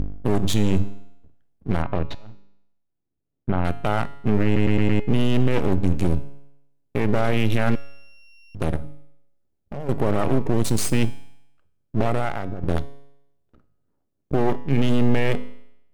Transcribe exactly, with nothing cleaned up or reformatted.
ojii na ọcha na-ata nri n'ime ogige ebe ahịhịa dara. O nwekwara ukwu osisi gbara agada kwụ n'ime